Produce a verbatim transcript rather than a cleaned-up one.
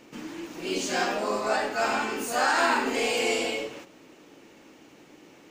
We shall overcome someday.